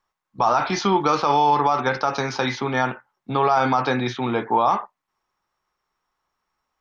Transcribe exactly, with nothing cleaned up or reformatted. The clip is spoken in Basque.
Badakizu gauza gogor bat gertatzen zaizunean nola ematen dizun lekua?